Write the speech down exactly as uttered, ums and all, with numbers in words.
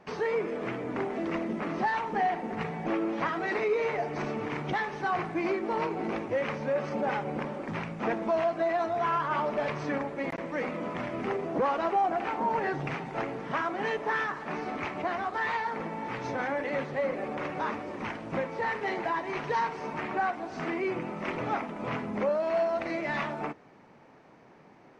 See, tell me, how many years can some people exist now before they're allowed to be free? What I want to know is, how many times can a man turn his head back, pretending that he just doesn't see? Oh, the answer.